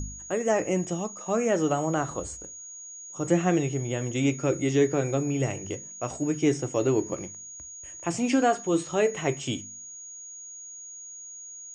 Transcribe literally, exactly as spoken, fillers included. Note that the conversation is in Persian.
ولی در انتها کاری از آدما نخواسته. خاطر همینه که میگم اینجا یه, کار... یه جای کار انگار میلنگه و خوبه که استفاده بکنیم. پس این شد از پست های تکی.